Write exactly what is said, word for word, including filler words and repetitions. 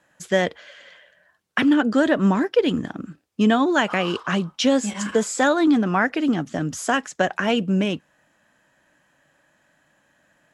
that I'm not good at marketing them. You know, like I, I just, yeah. the selling and the marketing of them sucks, but I make